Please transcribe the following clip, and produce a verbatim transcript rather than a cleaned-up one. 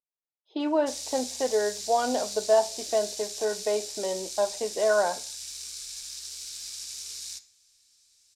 He was considered one of the best defensive third basemen of his era.